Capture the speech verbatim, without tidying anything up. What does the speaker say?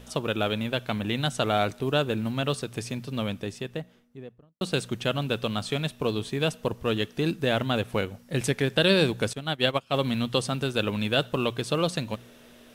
sobre la avenida Camelinas a la altura del número setecientos noventa y siete y de pronto se escucharon detonaciones producidas por proyectil de arma de fuego. El secretario de Educación había bajado minutos antes de la unidad, por lo que solo se encontró